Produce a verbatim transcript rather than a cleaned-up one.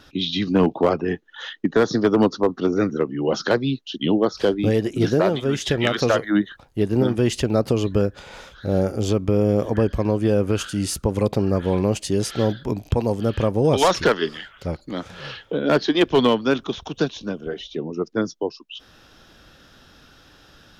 jakieś dziwne układy. I teraz nie wiadomo, co pan prezydent zrobił. Ułaskawi, czy nie ułaskawi? No jedy, jedynym wyjściem na to, że, jedynym wyjściem na to, żeby, żeby obaj panowie wyszli z powrotem na wolność, jest no, ponowne prawo łaski. Ułaskawienie. Tak. No. Znaczy nie ponowne, tylko skuteczne wreszcie. Może w ten sposób.